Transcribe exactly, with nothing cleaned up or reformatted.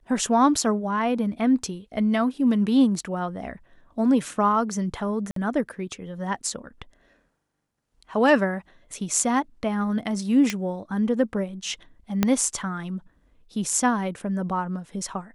Her swamps are wide and empty, and no human beings dwell there, only frogs and toads and other creatures of that sort. However, he sat down as usual under the bridge, and this time he sighed from the bottom of his heart.